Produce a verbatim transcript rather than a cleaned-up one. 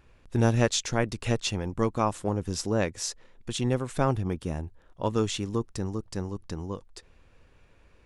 The nuthatch tried to catch him and broke off one of his legs, but she never found him again, although she looked and looked and looked and looked.